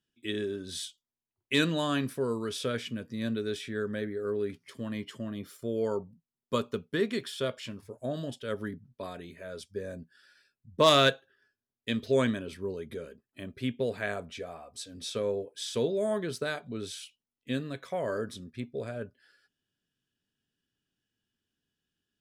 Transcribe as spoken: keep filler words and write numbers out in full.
is in line for a recession at the end of this year, maybe early twenty twenty-four. But the big exception for almost everybody has been, but employment is really good and people have jobs. And so, so long as that was in the cards and people had